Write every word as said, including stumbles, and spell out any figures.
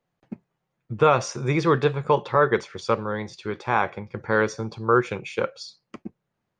Thus, these were difficult targets for submarines to attack in comparison to merchant ships.